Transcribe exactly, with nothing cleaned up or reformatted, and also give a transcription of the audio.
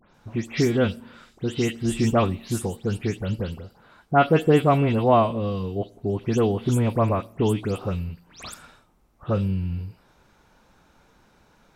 去确认这些资讯到底是否正确等等的。那在这一方面的话，呃，我我觉得我是没有办法做一个很很